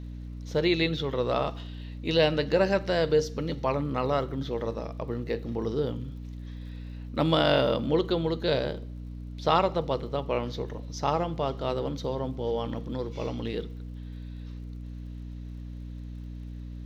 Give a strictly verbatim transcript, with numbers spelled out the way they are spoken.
சரியில்லைன்னு சொல்கிறதா, இல்லை அந்த கிரகத்தை பேஸ் பண்ணி பலன் நல்லா இருக்குன்னு சொல்கிறதா அப்படின்னு கேட்கும் பொழுது, நம்ம முழுக்க முழுக்க சாரத்தை பார்த்து தான் பலன் சொல்கிறோம். சாரம் பார்க்காதவன் சோரம் போவான் அப்படின்னு ஒரு பழமொழி இருக்குது.